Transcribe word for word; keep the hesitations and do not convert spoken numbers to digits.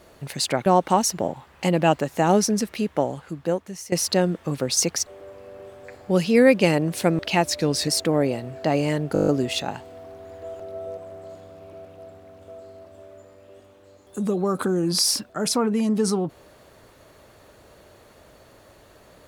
infrastructure all possible, and about the thousands of people who built the system over six. We'll hear again from Catskills historian Diane Galusha. The workers are sort of the invisible.